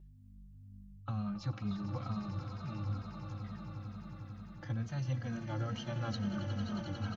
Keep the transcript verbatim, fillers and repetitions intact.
嗯，就比如嗯嗯，可能在线跟人聊聊天那种的工作，对吧？